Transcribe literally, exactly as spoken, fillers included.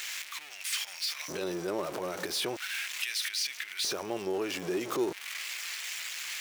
en France. Alors. Bien évidemment, la première question, qu'est-ce que c'est que le serment moret-judaïco ?